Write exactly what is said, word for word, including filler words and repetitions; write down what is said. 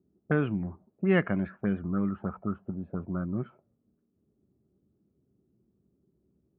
Πες μου, τι έκανες χθες με όλους αυτούς τους λυσσασμένους?